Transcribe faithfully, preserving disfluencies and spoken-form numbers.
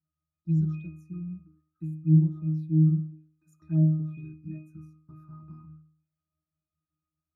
Diese Station ist nur von Zügen des Kleinprofil-Netzes befahrbar.